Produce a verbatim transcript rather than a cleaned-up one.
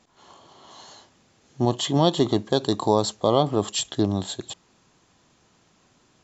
математика пятый класс параграф четырнадцать